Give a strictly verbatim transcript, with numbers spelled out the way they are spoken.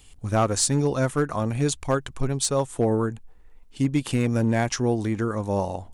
Without a single effort on his part to put himself forward, he became the natural leader of all.